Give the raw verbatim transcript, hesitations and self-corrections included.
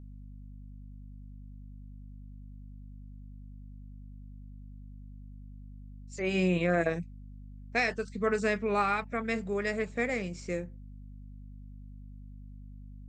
Sim, é. É, tanto que, por exemplo, lá para mergulho é referência.